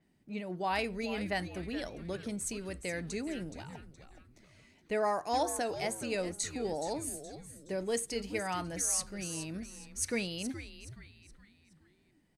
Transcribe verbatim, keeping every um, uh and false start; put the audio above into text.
You know, why reinvent the wheel? Look and see what they're doing well. There are also S E O tools. They're listed here on the screen. Screen.